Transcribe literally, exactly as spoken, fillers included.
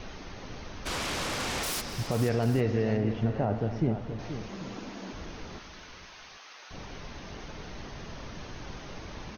Un po' di irlandese vicino a casa, sì.